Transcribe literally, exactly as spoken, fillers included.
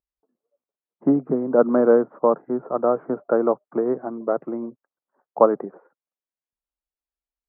He gained admirers for his audacious style of play and battling qualities.